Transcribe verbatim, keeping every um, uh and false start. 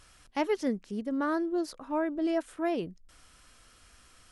Evidently, the man was horribly afraid.